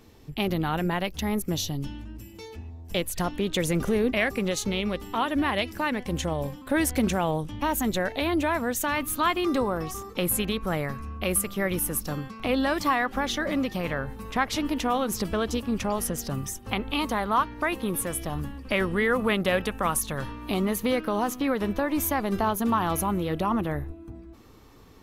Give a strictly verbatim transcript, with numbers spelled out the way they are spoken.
and an automatic transmission. Its top features include air conditioning with automatic climate control, cruise control, passenger and driver side sliding doors, a C D player, a security system, a low tire pressure indicator, traction control and stability control systems, an anti-lock braking system, a rear window defroster, and this vehicle has fewer than thirty-seven thousand miles on the odometer.